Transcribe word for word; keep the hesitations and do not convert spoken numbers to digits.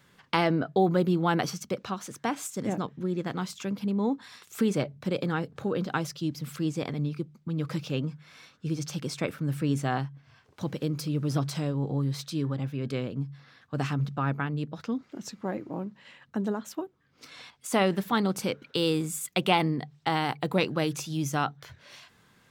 Um, or maybe wine that's just a bit past its best and yeah. it's not really that nice to drink anymore. Freeze it, put it in, pour it into ice cubes and freeze it. And then you could, when you're cooking, you could just take it straight from the freezer, pop it into your risotto or, or your stew, whatever you're doing, without having to buy a brand new bottle. That's a great one. And the last one? So the final tip is, again, uh, a great way to use up